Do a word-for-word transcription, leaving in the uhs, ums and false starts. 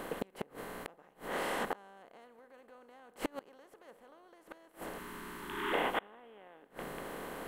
You too. Bye-bye. Uh, and we're going to go now to Elizabeth. Hello, Elizabeth.